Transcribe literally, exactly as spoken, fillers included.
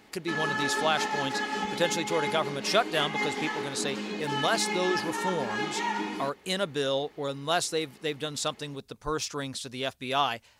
Could be one of these flashpoints potentially toward a government shutdown, because people are going to say, unless those reforms are in a bill, or unless they've they've done something with the purse strings to the F B I,